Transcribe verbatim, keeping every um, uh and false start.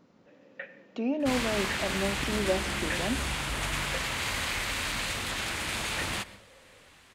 Do you know where is Admiralty West Prison?